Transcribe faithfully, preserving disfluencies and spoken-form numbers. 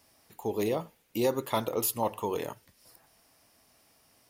Korea, eher bekannt als Nordkorea.